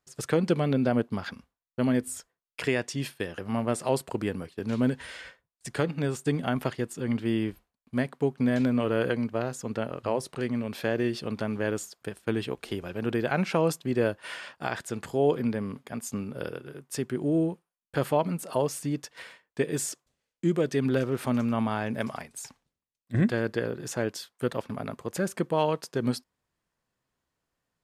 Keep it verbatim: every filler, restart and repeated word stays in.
Was könnte man denn damit machen, wenn man jetzt kreativ wäre, wenn man was ausprobieren möchte? Wenn man, Sie könnten das Ding einfach jetzt irgendwie MacBook nennen oder irgendwas und da rausbringen und fertig und dann wäre das wär völlig okay. Weil wenn du dir anschaust, wie der A achtzehn Pro in dem ganzen äh, C P U-Performance aussieht, der ist über dem Level von einem normalen M eins. Mhm. Der, der ist halt, wird auf einem anderen Prozess gebaut, der müsste